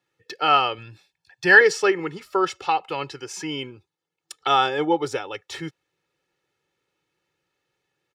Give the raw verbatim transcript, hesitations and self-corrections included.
um, Darius Slayton, when he first popped onto the scene, uh, and what was that, like two